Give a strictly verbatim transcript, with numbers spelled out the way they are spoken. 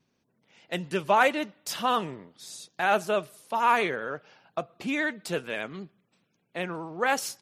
And divided tongues as of fire appeared to them and rested